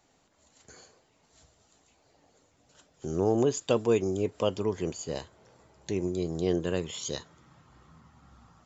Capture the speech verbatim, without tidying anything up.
ну мы с тобой не подружимся ты мне не нравишься